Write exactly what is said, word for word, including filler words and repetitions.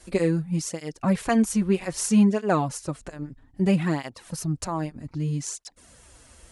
"Go," he said. "I fancy we have seen the last of them," and they had, for some time at least.